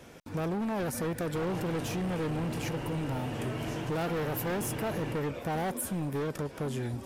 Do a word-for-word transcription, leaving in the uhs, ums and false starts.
La luna era salita già oltre le cime dei monti circondanti, l'aria era fresca e per il palazzo non vi era troppa gente.